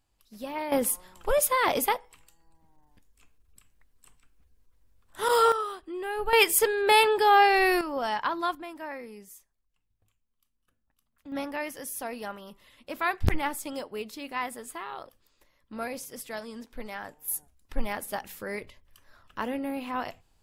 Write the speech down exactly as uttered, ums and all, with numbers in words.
Yes. What is that? Is that... No way, it's a mango! I love mangoes. Mangoes are so yummy. If I'm pronouncing it weird to you guys, that's how most Australians pronounce pronounce that fruit. I don't know how